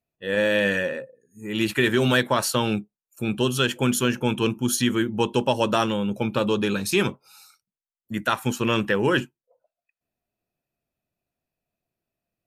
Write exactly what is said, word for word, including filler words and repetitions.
É, ele escreveu uma equação com todas as condições de contorno possível e botou para rodar no, no computador dele lá em cima, e está funcionando até hoje.